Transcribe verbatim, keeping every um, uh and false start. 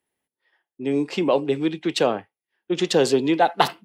Nhưng khi mà ông đến với Đức Chúa Trời, Đức Chúa Trời dường như đã đặt